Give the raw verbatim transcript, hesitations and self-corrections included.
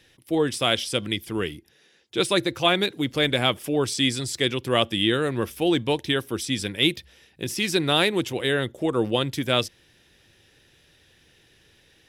forward slash seventy-three. Just like the climate, we plan to have four seasons scheduled throughout the year, and we're fully booked here for Season eight and Season nine, which will air in Quarter one two thousand.